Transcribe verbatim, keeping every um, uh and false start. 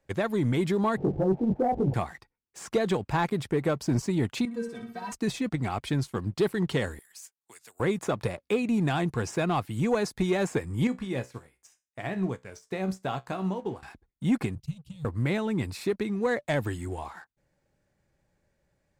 with every major marketplace and shopping cart. Schedule package pickups and see your cheapest and fastest shipping options from different carriers, with rates up to eighty-nine percent off U S P S and U P S rates. And with the Stamps dot com mobile app, you can take care of mailing and shipping wherever you are.